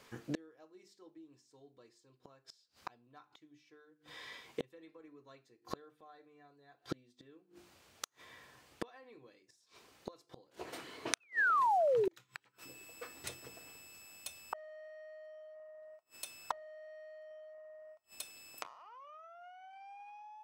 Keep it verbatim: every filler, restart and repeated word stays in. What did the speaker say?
They're at least still being sold by Simplex. I'm not too sure. If anybody would like to clarify me on that, please do. But anyways, let's pull it.